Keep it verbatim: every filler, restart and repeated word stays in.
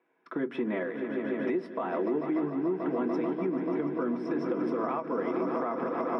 Scriptionary. This file will be removed once a human confirms systems are operating properly.